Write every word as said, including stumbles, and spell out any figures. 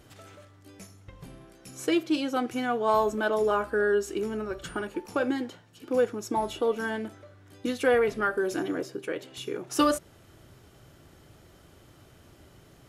Safety ease on piano walls, metal lockers, even electronic equipment. Keep away from small children. Use dry erase markers and erase with dry tissue. So it's